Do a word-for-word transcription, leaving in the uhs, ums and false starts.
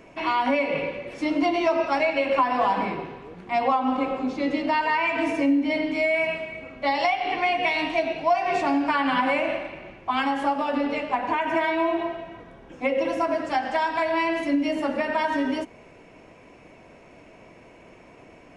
आहे सिंधियुनि जो करे ॾेखारियो आहे ऐं उहा मूंखे ख़ुशीअ जी ॻाल्हि आहे कि सिंधियुनि जे टैलेंट में कंहिंखे कोई बि शंका न आहे। पाण सभु अॼु हिते इकट्ठा थिया आहियूं, हेतिरो सभु चर्चा कयूं आहिनि सिंधी सभ्यता सिंधी